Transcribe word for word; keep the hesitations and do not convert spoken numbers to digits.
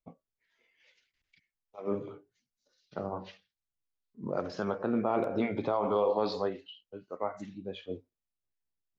طب- اه بس لما اتكلم بقى على القديم بتاعه اللي هو وهو صغير، قلت الراحة دي جديدة شوية.